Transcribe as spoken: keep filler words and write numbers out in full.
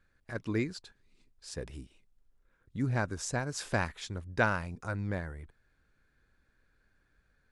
"At least," said he, "you have the satisfaction of dying unmarried."